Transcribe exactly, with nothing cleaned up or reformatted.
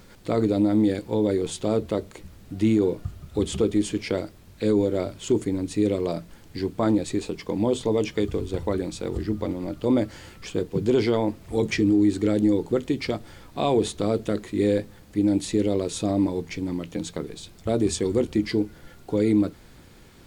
tako da nam je ovaj ostatak dio od sto tisuća eura sufinancirala županija Sisačko-moslavačka i to zahvaljujem se evo županu na tome što je podržao općinu u izgradnji ovog vrtića, a ostatak je financirala sama općina Martinska Ves. Radi se o vrtiću koji ima